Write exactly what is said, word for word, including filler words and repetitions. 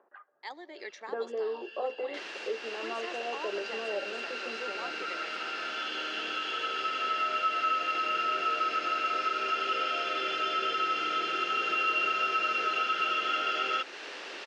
Elevate your travel style. W Hotels es una marca de hoteles modernos y funcionales.